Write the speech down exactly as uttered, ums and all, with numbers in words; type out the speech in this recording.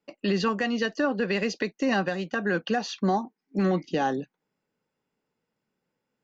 Les organisateurs devaient respecter un véritable classement mondial.